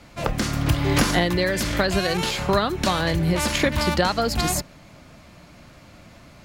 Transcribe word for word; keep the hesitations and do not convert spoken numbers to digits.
And there's President Trump on his trip to Davos to